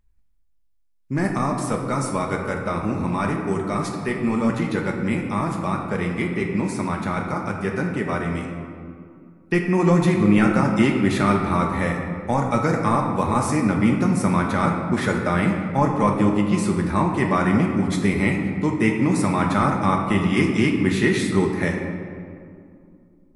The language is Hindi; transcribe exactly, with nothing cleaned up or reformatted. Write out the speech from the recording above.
मैं आप सबका स्वागत करता हूं हमारे पॉडकास्ट टेक्नोलॉजी जगत में। आज बात करेंगे टेक्नो समाचार का अद्यतन के बारे में। टेक्नोलॉजी दुनिया का एक विशाल भाग है और अगर आप वहां से नवीनतम समाचार, कुशलताएं और प्रौद्योगिकी सुविधाओं के बारे में पूछते हैं तो टेक्नो समाचार आपके लिए एक विशेष स्रोत है।